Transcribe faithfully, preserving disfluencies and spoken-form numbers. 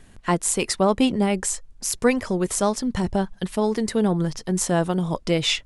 Add six well-beaten eggs, sprinkle with salt and pepper, and fold into an omelette and serve on a hot dish.